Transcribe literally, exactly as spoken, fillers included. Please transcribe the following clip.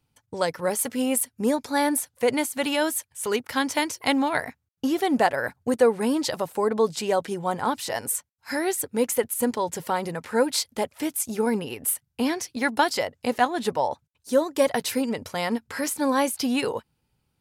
Like recipes, meal plans, fitness videos, sleep content, and more. Even better, with a range of affordable G L P one options, Hers makes it simple to find an approach that fits your needs and your budget, if eligible. You'll get a treatment plan personalized to you.